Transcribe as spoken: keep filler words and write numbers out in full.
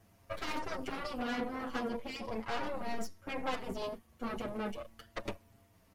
Titled Johnny Rival has appeared in Alan Ware's print magazine, Georgia Magic.